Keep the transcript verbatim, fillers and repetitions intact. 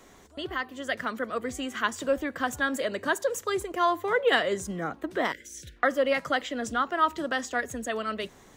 Any packages that come from overseas has to go through customs, and the customs place in California is not the best. Our Zodiac collection has not been off to the best start since I went on vacation.